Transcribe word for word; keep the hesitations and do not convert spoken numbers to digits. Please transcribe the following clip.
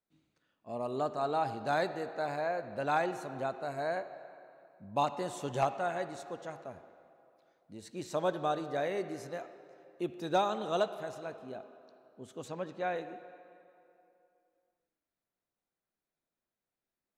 اور اللہ تعالیٰ ہدایت دیتا ہے، دلائل سمجھاتا ہے، باتیں سجھاتا ہے جس کو چاہتا ہے، جس کی سمجھ ماری جائے، جس نے ابتداءً غلط فیصلہ کیا اس کو سمجھ کیا آئے گی؟